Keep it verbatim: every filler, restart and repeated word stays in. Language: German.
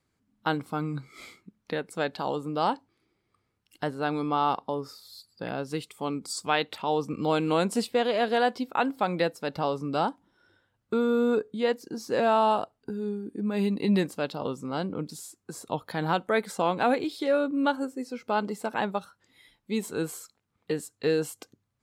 Anfang der zweitausender. Also sagen wir mal, aus der Sicht von zweitausendneunundneunzig wäre er relativ Anfang der zweitausender. Äh, jetzt ist er äh, immerhin in den zweitausendern und es ist auch kein Heartbreak-Song, aber ich äh, mache es nicht so spannend. Ich sag einfach, wie es ist. Es ist